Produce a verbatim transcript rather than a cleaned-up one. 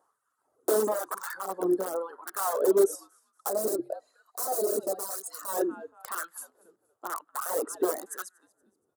And like, oh my god, we don't really want to go. It was, I don't know, I don't know if I've always had kind of, I don't know, bad experiences